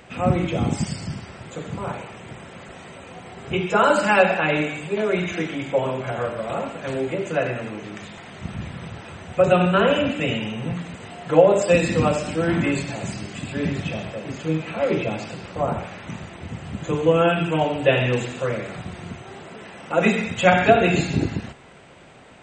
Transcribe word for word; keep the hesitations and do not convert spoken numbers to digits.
encourage us to pray. It does have a very tricky final paragraph, and we'll get to that in a little bit. But the main thing God says to us through this passage, through this chapter, is to encourage us to pray, to learn from Daniel's prayer. Uh, this chapter, this